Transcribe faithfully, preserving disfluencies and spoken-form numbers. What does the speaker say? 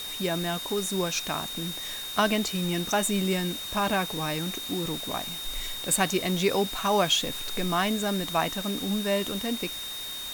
vier Mercosur-Staaten, Argentinien, Brasilien, Paraguay und Uruguay. Das hat die N G O PowerShift gemeinsam mit weiteren Umwelt- und Entwicklungs